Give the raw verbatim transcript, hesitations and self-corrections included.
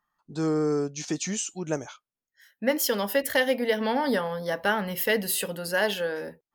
de, du fœtus ou de la mère. Même si on en fait très régulièrement, il n'y a, a pas un effet de surdosage euh...